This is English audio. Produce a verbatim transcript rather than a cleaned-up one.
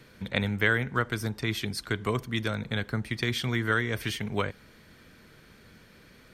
and invariant representations could both be done in a computationally very efficient way.